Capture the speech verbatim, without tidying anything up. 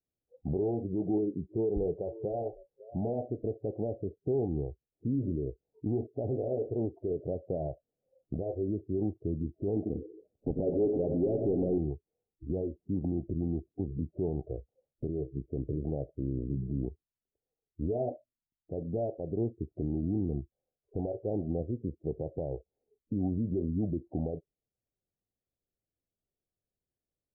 Бронз дугой и черная коса, Маши Простокваши стомня, фигли, не вставляет русская краса. Даже если русская девчонка попадет в объятия мои, я и фигню приму с узбечонка, прежде чем признаться ей в любви. Я тогда подросточком невинным в Самарканд на жительство попал и увидел Любочку мать.